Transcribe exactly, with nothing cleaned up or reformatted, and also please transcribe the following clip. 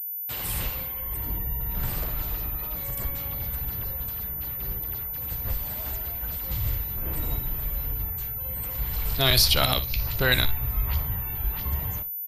Nice job. Very nice.